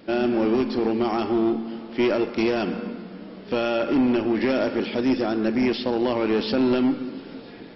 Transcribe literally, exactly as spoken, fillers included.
ويوتر معه في القيام، فإنه جاء في الحديث عن النبي صلى الله عليه وسلم